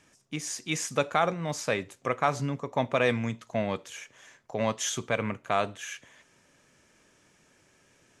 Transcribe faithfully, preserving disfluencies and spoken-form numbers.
Isso, isso da carne, não sei. Por acaso nunca comparei muito com outros, com outros supermercados.